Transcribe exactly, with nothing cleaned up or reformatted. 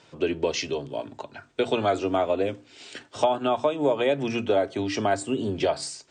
داری باشید عنوان میکنم. بخونیم از رو مقاله. خواه ناخواه این واقعیت وجود دارد که هوش مصنوعی اینجاست